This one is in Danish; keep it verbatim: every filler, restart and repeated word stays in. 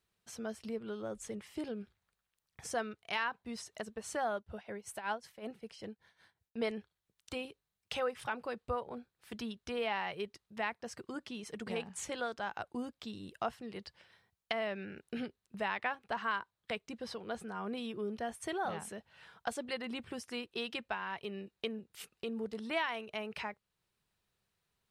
som også lige er blevet lavet til en film, som er bys, altså baseret på Harry Styles fanfiction. Men det kan jo ikke fremgå i bogen, fordi det er et værk, der skal udgives, og du kan ja. ikke tillade dig at udgive offentligt øhm, værker, der har rigtige personers navne i, uden deres tilladelse. Ja. Og så bliver det lige pludselig ikke bare en, en, en modellering af en karakter,